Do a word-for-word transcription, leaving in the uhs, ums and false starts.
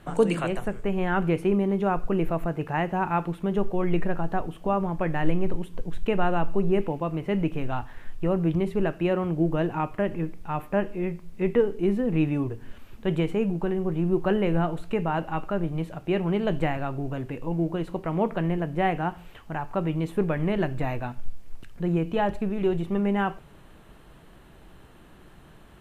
आपको दिखाता देख सकते हैं आप, जैसे ही मैंने जो आपको लिफाफा दिखाया था, आप उसमें जो कोड लिख रखा था उसको आप वहाँ पर डालेंगे तो उस उसके बाद आपको ये पॉपअप मैसेज दिखेगा, your business will appear on Google after it after it it is reviewed. तो जैसे ही गूगल इनको रिव्यू कर लेगा उसके बाद आपका बिजनेस अपीयर होने लग जाएगा गूगल पे, और गूगल इसको प्रमोट करने लग जाएगा और आपका बिजनेस फिर बढ़ने लग जाएगा। तो ये थी आज की वीडियो जिसमें मैंने आप